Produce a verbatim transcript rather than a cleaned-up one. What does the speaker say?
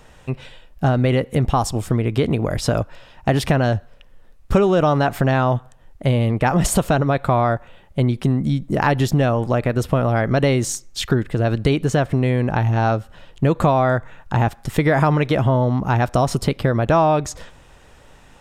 uh, made it impossible for me to get anywhere. So I just kind of put a lid on that for now and got my stuff out of my car. And you can, you, I just know, like at this point, all right, my day's screwed because I have a date this afternoon. I have no car. I have to figure out how I'm going to get home. I have to also take care of my dogs.